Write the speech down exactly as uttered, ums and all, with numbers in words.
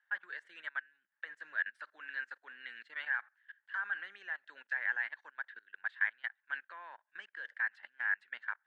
ยู เอส ซี เนี่ยมันเป็นเสมือนสกุลเงินสกุลหนึ่งใช่ไหมครับถ้ามันไม่มีแรงจูงใจอะไรให้คนมาถือหรือมาใช้เนี่ยมันก็ไม่เกิดการใช้งานใช่ไหมครับ